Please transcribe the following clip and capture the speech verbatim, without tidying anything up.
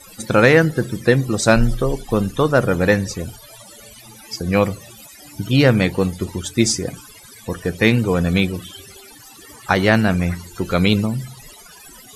mostraré ante tu templo santo con toda reverencia. Señor, guíame con tu justicia, porque tengo enemigos. Alláname tu camino